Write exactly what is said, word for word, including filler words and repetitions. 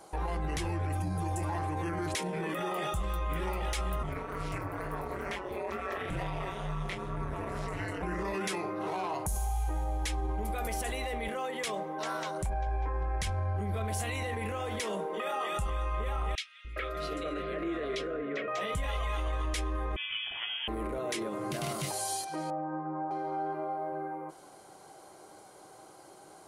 Amándolo en el estudio con algo que en el estudio yo, yo. Mi rollo, ah. Nunca me salí de mi rollo, ah. Nunca me salí de mi rollo, yo. Nunca me salí de mi rollo, ella. Mi rollo, nah.